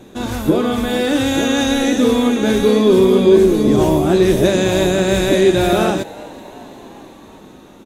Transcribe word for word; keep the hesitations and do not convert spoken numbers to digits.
ورميدون بقول يا علي هيدا